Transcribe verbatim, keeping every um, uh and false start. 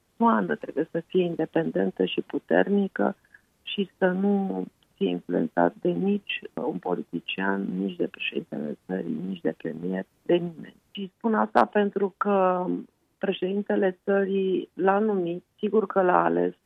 comandă, trebuie să fie independentă și puternică și să nu fie influențat de nici un politician, nici de președintele țării, nici de premier, de nimeni. Și spun asta pentru că președintele țării l-a numit, sigur că l-a ales